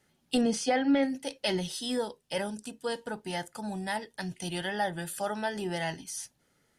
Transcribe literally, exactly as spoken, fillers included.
Inicialmente el ejido era un tipo de propiedad comunal anterior a las reformas liberales.